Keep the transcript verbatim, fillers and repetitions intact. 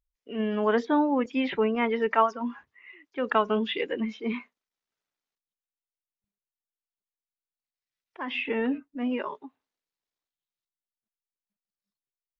嗯，我的生物基础应该就是高中，就高中学的那些。大学没有。